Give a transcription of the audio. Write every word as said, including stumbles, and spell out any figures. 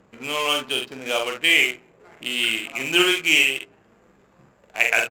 యజ్ఞంలోంచి వచ్చింది కాబట్టి ఈ ఇంద్రుడికి